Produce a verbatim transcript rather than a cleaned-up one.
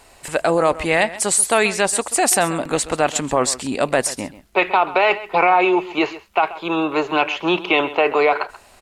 w Europie, co stoi za sukcesem gospodarczym Polski obecnie? P K B krajów jest takim wyznacznikiem tego, jak